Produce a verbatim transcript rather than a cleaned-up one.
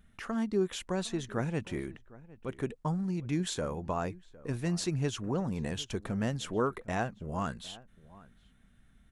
tried to express his gratitude, but could only do so by evincing his willingness to commence work at once.